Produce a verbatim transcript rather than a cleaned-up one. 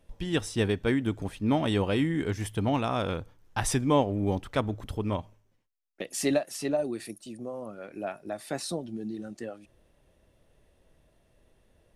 Pire, s'il n'y avait pas eu de confinement, il y aurait eu justement là euh, assez de morts, ou en tout cas beaucoup trop de morts. C'est là, c'est là où effectivement euh, la, la façon de mener l'interview